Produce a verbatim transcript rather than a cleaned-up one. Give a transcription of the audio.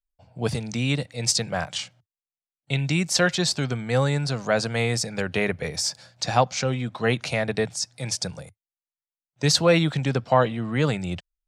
with Indeed Instant Match. Indeed searches through the millions of resumes in their database to help show you great candidates instantly. This way you can do the part you really need